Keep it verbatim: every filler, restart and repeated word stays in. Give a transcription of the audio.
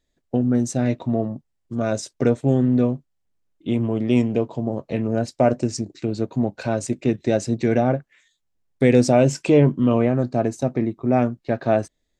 un mensaje como más profundo y muy lindo, como en unas partes incluso como casi que te hace llorar. Pero sabes que me voy a anotar esta película que acabas